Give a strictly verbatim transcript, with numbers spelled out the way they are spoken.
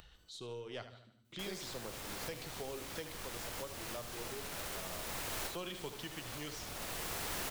So yeah, please. Thank you so much. Please. Thank you for all. Thank you for the support. We love the audience. Uh, sorry for keeping news